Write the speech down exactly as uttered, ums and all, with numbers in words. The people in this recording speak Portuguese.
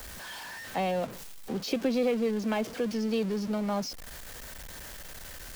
É, o tipo de resíduos mais produzidos no nosso